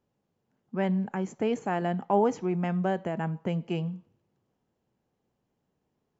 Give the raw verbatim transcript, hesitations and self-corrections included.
When I stay silent, always remember that I'm thinking.